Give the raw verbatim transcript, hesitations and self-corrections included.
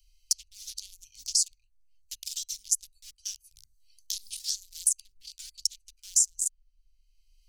technology in the industry. The problem is the core platform, and new elements can re-architect the process.